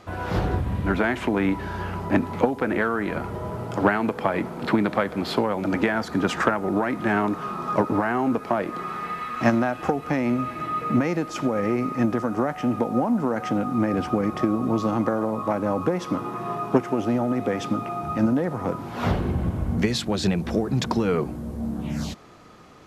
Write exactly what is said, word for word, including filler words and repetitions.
There's actually an open area around the pipe, between the pipe and the soil, and the gas can just travel right down around the pipe. And that propane made its way in different directions, but one direction it made its way to was the Humberto Vidal basement, which was the only basement in the neighborhood. This was an important clue.